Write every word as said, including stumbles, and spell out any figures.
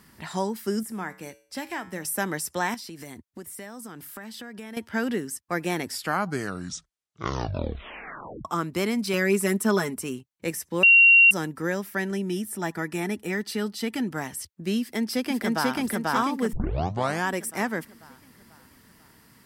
Whole Foods Market. Check out their Summer Splash event with sales on fresh organic produce, organic strawberries, on Ben and Jerry's and Talenti. Explore on grill-friendly meats like organic air-chilled chicken breast, beef and chicken kebabs, and chicken kebab, all with probiotics ever.